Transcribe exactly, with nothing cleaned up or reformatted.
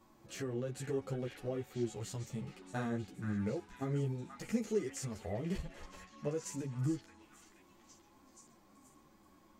Sure, let's go collect waifus or something, and nope. I mean, technically it's not wrong, but it's the good